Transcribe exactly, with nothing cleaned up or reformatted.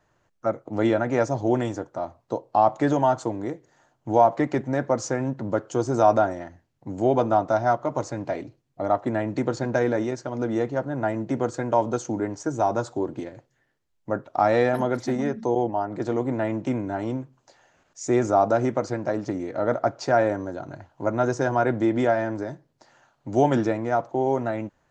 पर वही है ना कि ऐसा हो नहीं सकता। तो आपके जो मार्क्स होंगे वो आपके कितने परसेंट बच्चों से ज्यादा आए हैं वो बताता है आपका परसेंटाइल। अगर आपकी नाइन्टी परसेंटाइल आई है इसका मतलब ये है कि आपने ninety percent of the student से ज्यादा स्कोर किया है। बट आई आई एम अगर अच्छा। चाहिए तो मान के चलो कि नाइन्टी नाइन से ज्यादा ही परसेंटाइल चाहिए अगर अच्छे आई आई एम में जाना है, वरना जैसे हमारे बेबी आई आई एम्स हैं वो मिल जाएंगे आपको